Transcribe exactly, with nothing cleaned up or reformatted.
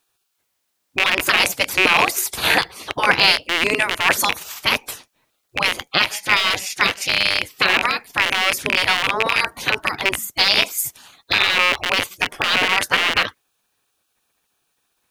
one size fits most, or a universal fit with extra stretchy fabric for those who need a little more comfort and space um, with the parameters that are